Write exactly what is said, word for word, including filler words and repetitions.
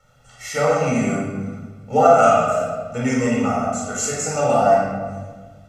showing you one of the new mini mods. There's six in the line.